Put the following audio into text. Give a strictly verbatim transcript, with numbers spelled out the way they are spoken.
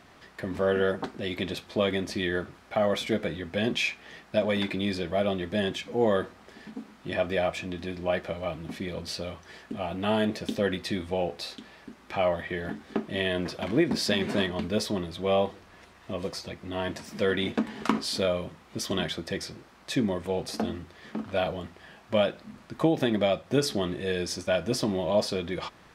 converter that you can just plug into your power strip at your bench. That way you can use it right on your bench, or you have the option to do LiPo out in the field. So uh, nine to thirty-two volts power here, and I believe the same thing on this one as well. It looks like nine to thirty, so this one actually takes two more volts than that one. But the cool thing about this one is, is that this one will also do